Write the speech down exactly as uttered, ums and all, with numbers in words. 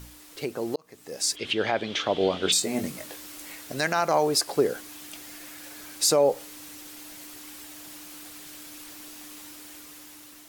take a look at this if you're having trouble understanding it. And they're not always clear. So